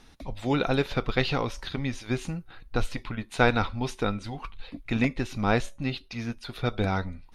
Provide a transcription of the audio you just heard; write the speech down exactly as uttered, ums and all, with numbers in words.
Obwohl alle Verbrecher aus Krimis wissen, dass die Polizei nach Mustern sucht, gelingt es meist nicht, diese zu verbergen.